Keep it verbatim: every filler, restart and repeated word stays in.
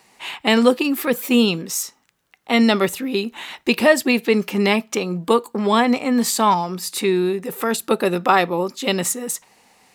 and looking for themes. And number three, because we've been connecting book one in the Psalms to the first book of the Bible, Genesis,